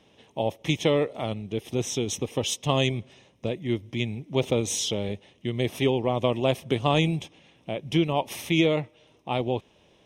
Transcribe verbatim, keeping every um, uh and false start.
of Peter, and if this is the first time that you've been with us, uh, you may feel rather left behind. Uh, do not fear. I will